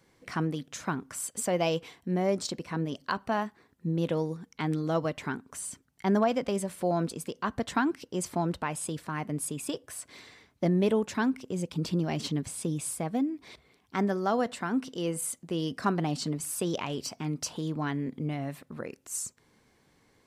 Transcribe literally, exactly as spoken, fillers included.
come the trunks. So they merge to become the upper, middle, and lower trunks. And the way that these are formed is the upper trunk is formed by C five and C six. The middle trunk is a continuation of C seven. And the lower trunk is the combination of C eight and T one nerve roots.